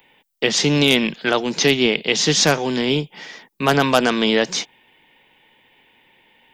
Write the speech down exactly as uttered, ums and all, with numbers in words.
Ezin nien laguntzaile ezezagunei banan-banan idatzi.